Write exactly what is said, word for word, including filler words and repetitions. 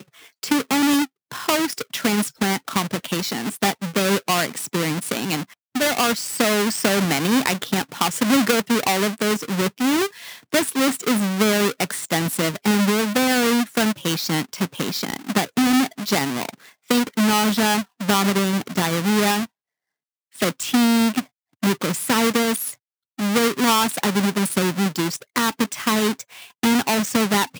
to any post-transplant complications that they are experiencing. And there are so, so many. I can't possibly go through all of those with you. This list is very extensive and will vary from patient to patient. But in general, think nausea, vomiting, diarrhea, fatigue, mucositis, weight loss, I would even say reduced appetite, and also that